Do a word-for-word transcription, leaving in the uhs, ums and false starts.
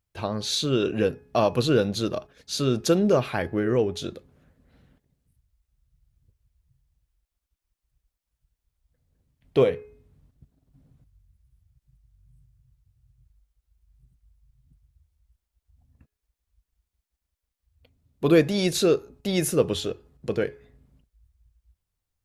汤是人啊、呃不是人制的，是真的海龟肉制的。对，不对，第一次第一次的不是，不对。